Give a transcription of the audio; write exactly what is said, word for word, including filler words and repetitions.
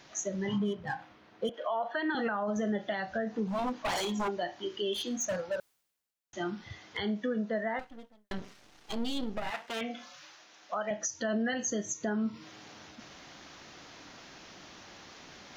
X M L data. It often allows an attacker to view files on the application server system and to interact with any backend or external system